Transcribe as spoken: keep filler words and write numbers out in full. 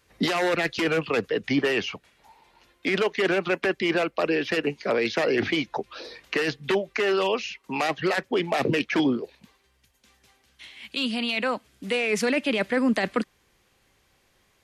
Y ahora quieren repetir eso. Y lo quieren repetir al parecer en cabeza de Fico, que es Duque dos, más flaco y más mechudo. Ingeniero, de eso le quería preguntar porque